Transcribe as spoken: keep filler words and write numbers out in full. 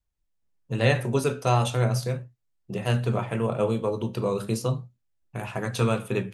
اللي هي في الجزء بتاع شرق آسيا. دي حاجة بتبقى حلوة قوي برضه، بتبقى رخيصة. حاجات شبه الفلبين